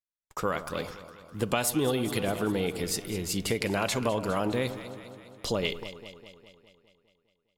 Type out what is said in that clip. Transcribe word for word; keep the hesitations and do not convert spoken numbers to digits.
correctly. The best meal you could ever make is, is you take a Nacho Bel Grande plate,